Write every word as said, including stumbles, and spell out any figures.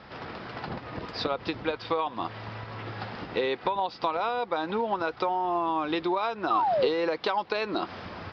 sur la petite plateforme. Et pendant ce temps-là, ben nous on attend les douanes et la quarantaine.